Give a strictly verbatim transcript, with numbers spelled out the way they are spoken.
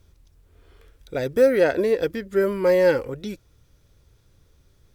Liberia ne Abibirem man a odi